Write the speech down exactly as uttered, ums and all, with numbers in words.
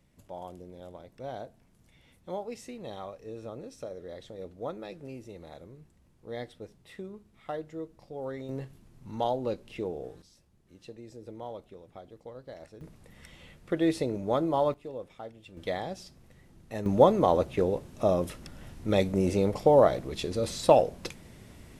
bond in there like that. And what we see now is on this side of the reaction, we have one magnesium atom reacts with two hydrochlorine molecules. Each of these is a molecule of hydrochloric acid, producing one molecule of hydrogen gas and one molecule of magnesium chloride, which is a salt.